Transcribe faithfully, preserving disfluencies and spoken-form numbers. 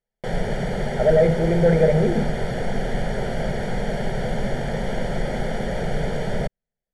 अगर light cooling थोड़ी करेंगी।